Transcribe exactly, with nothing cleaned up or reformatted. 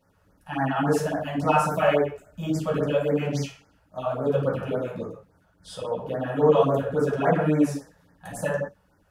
and understand and classify each particular image uh, with a particular label. So again, I load all the requisite libraries, I set